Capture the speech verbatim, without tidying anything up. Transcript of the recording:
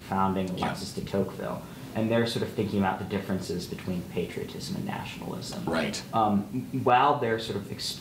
founding Alexis yes. de Tocqueville, and they're sort of thinking about the differences between patriotism and nationalism. Right. Um, while they're sort of